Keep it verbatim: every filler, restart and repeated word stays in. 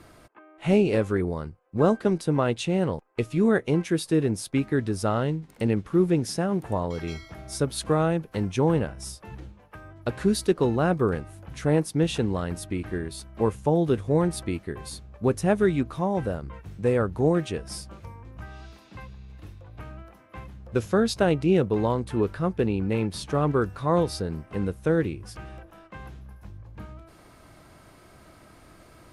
Hey everyone, welcome to my channel. If you are interested in speaker design and improving sound quality, subscribe and join us. Acoustical labyrinth, transmission line speakers, or folded horn speakers, whatever you call them, they are gorgeous. The first idea belonged to a company named Stromberg Carlson in the thirties.